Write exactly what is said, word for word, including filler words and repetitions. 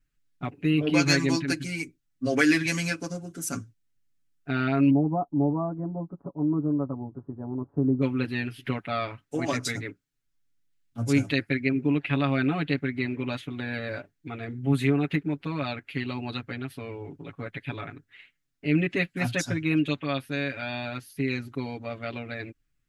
আপনি কি মোবা ভাই গেম গেম বলতে খেলতে? কি মোবাইলের গেমিং এর কথা বলতেছেন? মোবা মোবা গেম বলতে হচ্ছে অন্য জনরাটা বলতেছি, যেমন হচ্ছে লিগ অফ লেজেন্ডস, ডটা, ও ওই টাইপের আচ্ছা। গেম। ওই আচ্ছা। টাইপের গেম গুলো খেলা হয় না, ওই টাইপের গেম গুলো আসলে মানে বুঝিও না ঠিক মতো, আর খেলাও মজা পাই না, সো ওগুলো খুব একটা খেলা হয় না। এমনিতে এফপিএস আচ্ছা। টাইপের গেম যত আছে, সিএস গো বা ভ্যালোরেন্ট,